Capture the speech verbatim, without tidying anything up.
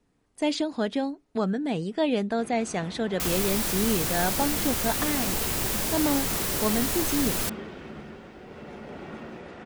在生活中，我们每一个人都在享受着别人给予的帮助和爱，那么我们自己也